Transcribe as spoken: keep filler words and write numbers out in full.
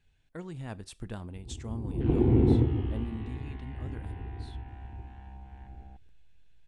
Early habits predominate strongly in dogs, and indeed in other animals.